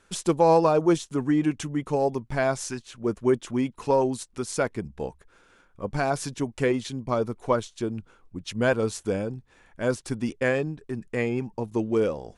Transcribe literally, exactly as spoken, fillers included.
First of all, I wish the reader to recall the passage with which we closed the second book, a passage occasioned by the question which met us then as to the end and aim of the will.